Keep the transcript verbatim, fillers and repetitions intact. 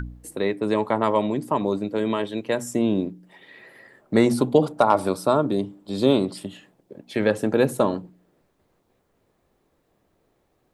estreitas e é um carnaval muito famoso, então eu imagino que é assim, meio insuportável, sabe? De gente, tive essa impressão.